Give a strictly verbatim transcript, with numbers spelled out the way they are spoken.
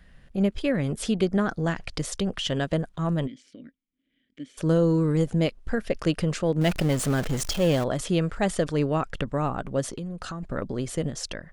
In appearance he did not lack distinction of an ominous sort. The slow, rhythmic, perfectly controlled mechanism of his tail as he impressively walked abroad was incomparably sinister.